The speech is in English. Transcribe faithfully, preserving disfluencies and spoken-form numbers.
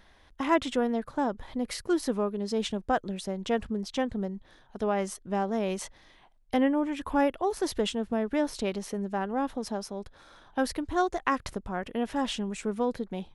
I had to join their club, an exclusive organization of butlers and gentlemen's gentlemen, otherwise valets, and in order to quiet all suspicion of my real status in the Van Raffles household, I was compelled to act the part in a fashion which revolted me.